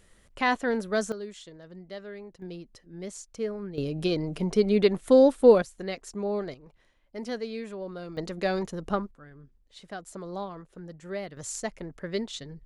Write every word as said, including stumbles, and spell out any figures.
Catherine's resolution of endeavoring to meet Miss Tilney again continued in full force the next morning, until the usual moment of going to the pump-room. She felt some alarm from the dread of a second prevention.